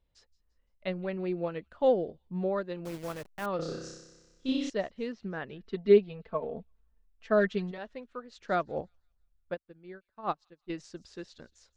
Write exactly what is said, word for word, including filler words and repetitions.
And when we wanted coal more than we wanted houses, he set his money to digging coal, charging nothing for his trouble but the mere cost of his subsistence.